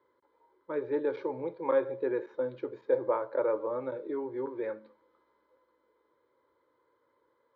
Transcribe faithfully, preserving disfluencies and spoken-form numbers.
Mas ele achou muito mais interessante observar a caravana e ouvir o vento.